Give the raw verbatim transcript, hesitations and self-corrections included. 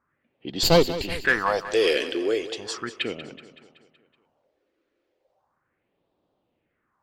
He decided to stay right there and await his return.